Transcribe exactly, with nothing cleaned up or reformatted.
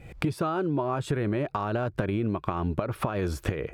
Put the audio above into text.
کسان معاشرے میں اعلیٰ ترین مقام پر فائز تھے۔